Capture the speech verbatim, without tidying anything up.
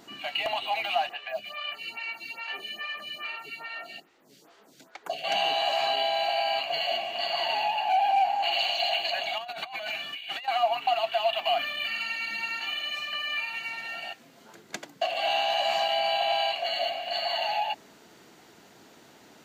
Verkehr muss umgeleitet werden. Signal kommen. Schwerer Unfall auf der Autobahn.